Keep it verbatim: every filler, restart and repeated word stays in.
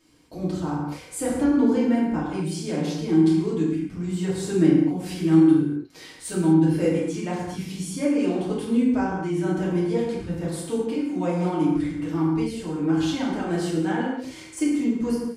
Contrat. Certains n'auraient même pas réussi à acheter un kilo depuis plusieurs semaines, confie l'un d'eux. Ce manque de fèves est-il artificiel et entretenu par des intermédiaires qui préfèrent stocker, voyant les prix grimper sur le marché international? C'est une possibilité.